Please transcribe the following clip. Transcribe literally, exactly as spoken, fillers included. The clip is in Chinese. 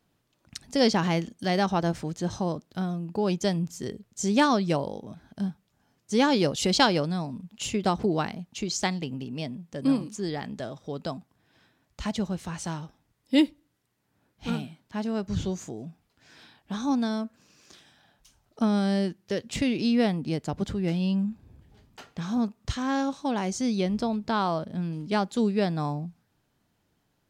这个小孩来到华德福之后，嗯，过一阵子，只要有，呃，只要有学校有那种去到户外、去山林里面的那种自然的活动，嗯、他就会发烧，嘿，嘿，他就会不舒服。然后呢，呃，的去医院也找不出原因。然后他后来是严重到，嗯，要住院哦。